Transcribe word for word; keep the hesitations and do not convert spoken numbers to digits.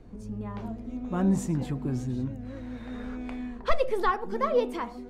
için geldim. Ben de seni çok özledim. Hadi kızlar bu kadar yeter.